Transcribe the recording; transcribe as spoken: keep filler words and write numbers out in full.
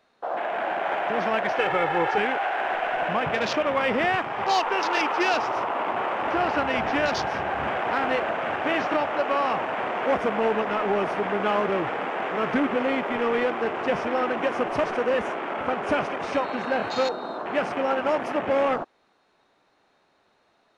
Feels like a step over or two. Might get a shot away here. Oh, doesn't he just? Doesn't he just? And it fizzed off the bar. What a moment that was from Ronaldo. And I do believe, you know, Ian, that Jääskeläinen gets a touch to this. Fantastic shot with his left foot. Jääskeläinen onto the board.